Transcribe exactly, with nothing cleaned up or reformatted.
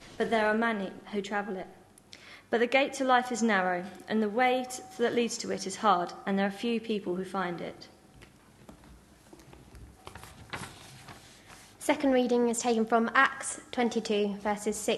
but there are many who travel it. But the gate to life is narrow, and the way that leads to it is hard, and there are few people who find it. Second reading is taken from Acts twenty-two, verses six